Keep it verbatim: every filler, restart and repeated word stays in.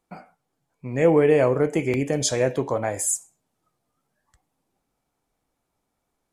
Neu ere aurretik egiten saiatuko naiz.